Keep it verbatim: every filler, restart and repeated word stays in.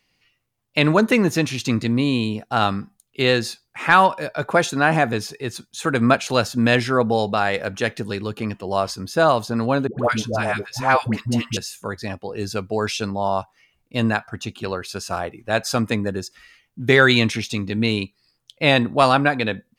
And one thing that's interesting to me um, is how a question I have is it's sort of much less measurable by objectively looking at the laws themselves. And one of the questions I have is how contentious, for example, is abortion law in that particular society? That's something that is very interesting to me. And while I'm not going to